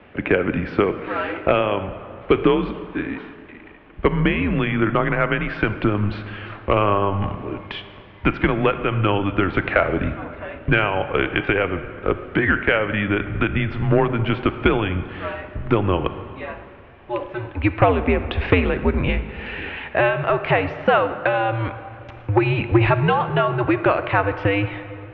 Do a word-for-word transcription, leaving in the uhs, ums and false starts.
the cavity. So, um, but those, but mainly they're not going to have any symptoms um, that's going to let them know that there's a cavity. Okay. Now, if they have a, a bigger cavity that, that needs more than just a filling, right. they'll know it. Yeah. Well, so you'd probably be able to feel it, wouldn't you? Um, okay, so um, we we have not known that we've got a cavity